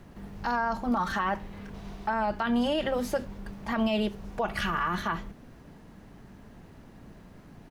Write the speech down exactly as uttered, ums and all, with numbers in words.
เอ่อคุณหมอคะเอ่อตอนนี้รู้สึกทำไงดีปวดขาค่ะ